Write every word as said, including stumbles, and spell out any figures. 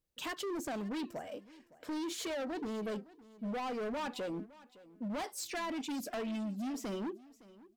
catching this on replay, please share with me, like, while you're watching, what strategies are you using